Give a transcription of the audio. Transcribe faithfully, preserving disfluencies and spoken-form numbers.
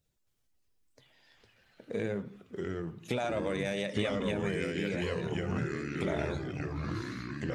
Eh, eh, claro, porque ya, ya, ya, Claro, ya me güey, ya, ya, ya, ya, ya me, claro. ya me,